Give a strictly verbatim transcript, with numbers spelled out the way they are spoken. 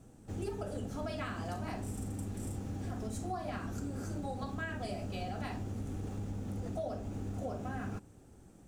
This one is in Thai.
เรียกคนอื่นเข้าไปด่าแล้วแบบหาตัวช่วยอ่ะคือคืองงมากๆเลยอ่ะแกแล้วแบบโกรธโกรธมาก